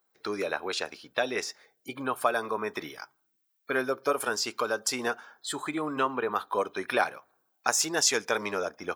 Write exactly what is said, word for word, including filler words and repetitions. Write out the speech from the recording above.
estudia las huellas digitales, ignofalangometría. Pero el doctor Francisco Lazzina sugirió un nombre más corto y claro. Así nació el término dactiloscopia.